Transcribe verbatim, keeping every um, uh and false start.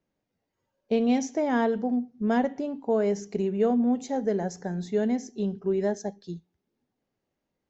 En este álbum, Martin co-escribió muchas de las canciones incluidas aquí.